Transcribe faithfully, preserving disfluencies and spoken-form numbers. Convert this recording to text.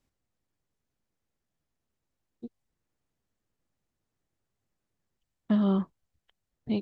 Ờ, thì